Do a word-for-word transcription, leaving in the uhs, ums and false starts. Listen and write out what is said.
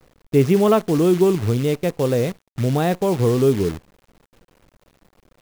তেজীমলা কলৈ গল ঘৈণীয়েকে কলে মোমায়েকৰ ঘৰলৈ গল